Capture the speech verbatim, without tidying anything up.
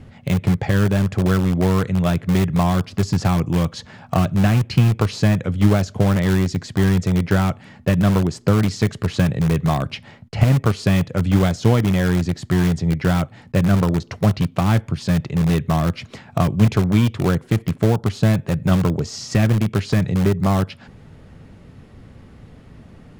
and compare them to where we were in like mid-March, this is how it looks. Uh, nineteen percent of U S corn areas experiencing a drought. That number was thirty-six percent in mid-March. ten percent of U S soybean areas experiencing a drought. That number was twenty-five percent in mid-March. Uh, winter wheat, we're at fifty-four percent. That number was seventy percent in mid-March.